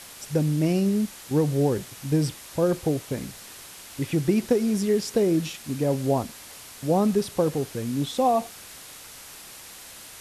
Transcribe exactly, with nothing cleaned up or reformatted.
It's the main reward, this purple thing. If you beat the easier stage, you get one. One, this purple thing. You saw